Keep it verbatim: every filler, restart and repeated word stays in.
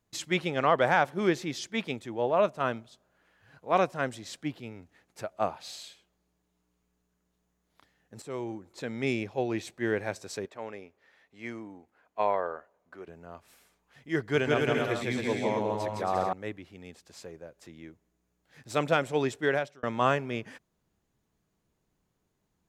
speaking on our behalf, who is he speaking to? Well, a lot of times, a lot of times he's speaking to us. And so to me, Holy Spirit has to say, Tony, you are good enough. You're good, good enough because you belong to God. And maybe he needs to say that to you. Sometimes Holy Spirit has to remind me